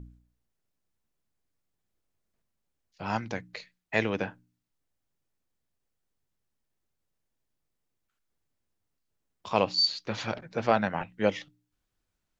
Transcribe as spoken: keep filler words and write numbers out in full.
فهمتك، حلو ده. خلاص اتفق... اتفقنا يا معلم، يلا.